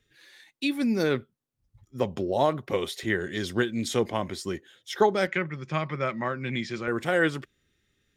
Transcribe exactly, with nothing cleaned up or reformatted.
even the the blog post here is written so pompously. Scroll back up to the top of that, Martin, and he says, I retire as a